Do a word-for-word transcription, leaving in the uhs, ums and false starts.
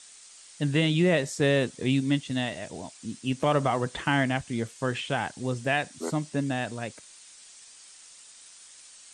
And then you had said, or you mentioned that well, you thought about retiring after your first shot. Was that right. something that like